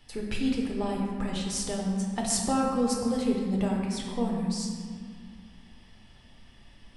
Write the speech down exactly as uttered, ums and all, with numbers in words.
repeated the line of precious stones, and sparkles glittered in the darkest corners.